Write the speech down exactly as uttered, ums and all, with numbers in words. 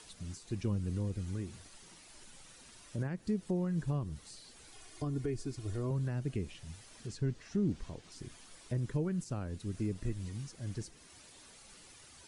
to join the Northern League. An active foreign commerce, on the basis of her own navigation, is her true policy, and coincides with the opinions and dis